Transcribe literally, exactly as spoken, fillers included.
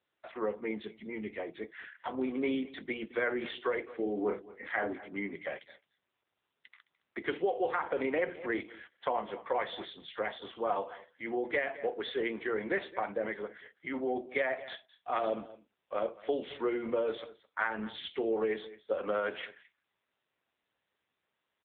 through a means of communicating, and we need to be very straightforward in how we communicate. Because what will happen in every times of crisis and stress as well, you will get what we're seeing during this pandemic, you will get um, uh, false rumours and stories that emerge.